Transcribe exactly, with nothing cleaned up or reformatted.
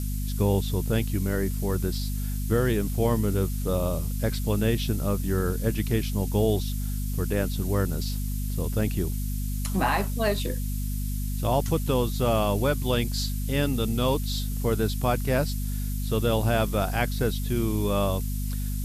School. So thank you, Mary, for this very informative uh, explanation of your educational goals for dance awareness. So thank you. My pleasure. So I'll put those uh, web links in the notes for this podcast, so they'll have uh, access to uh,